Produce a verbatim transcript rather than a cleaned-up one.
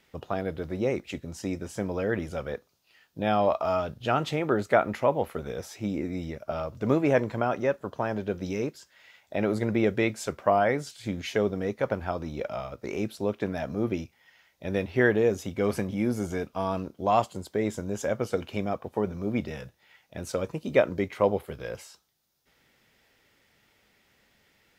the Planet of the Apes. You can see the similarities of it. Now, uh, John Chambers got in trouble for this. He the, uh, the movie hadn't come out yet for Planet of the Apes, and it was going to be a big surprise to show the makeup and how the uh, the apes looked in that movie. And then here it is. He goes and uses it on Lost in Space, and this episode came out before the movie did. And so I think he got in big trouble for this.